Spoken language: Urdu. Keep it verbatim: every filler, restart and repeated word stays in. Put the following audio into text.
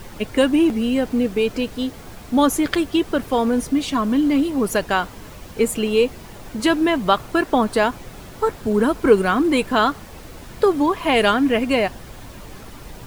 کبھی بھی اپنے بیٹے کی موسیقی کی پرفارمنس میں شامل نہیں ہو سکا، اس لیے جب میں وقت پر پہنچا اور پورا پروگرام دیکھا تو وہ حیران رہ گیا۔